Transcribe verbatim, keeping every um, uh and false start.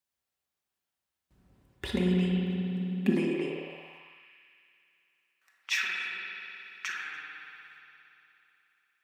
Pleading, bleeding. True.